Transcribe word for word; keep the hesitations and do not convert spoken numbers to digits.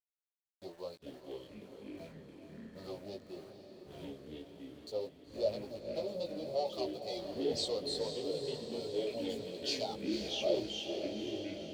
the right word. And the will do. So, yeah, everything makes it more complicated. Sort, sort of, the chap, right?